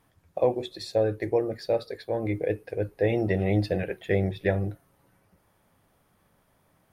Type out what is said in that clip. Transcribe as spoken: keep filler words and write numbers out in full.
Augustis saadeti kolmeks aastaks vangi ka ettevõtte endine insener James Young.